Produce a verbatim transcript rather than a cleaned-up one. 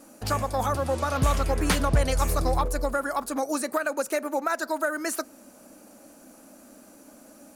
Tropical, horrible, but I'm logical, beating up any obstacle, optical, very optimal, Uzi Greta was capable, magical, very mystical.